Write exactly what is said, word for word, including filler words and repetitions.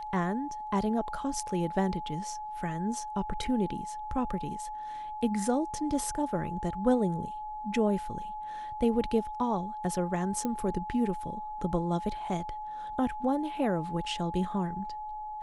and adding up costly advantages, friends, opportunities, properties, exult in discovering that willingly, joyfully, they would give all as a ransom for the beautiful, the beloved head, not one hair of which shall be harmed.